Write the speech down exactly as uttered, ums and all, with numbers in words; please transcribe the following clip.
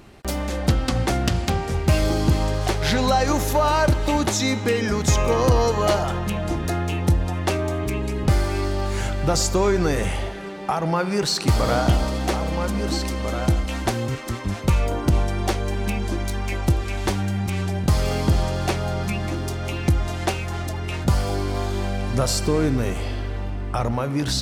Желаю фарту тебе людского, достойный армавирский брат, армавирский брат. Достойный армавирский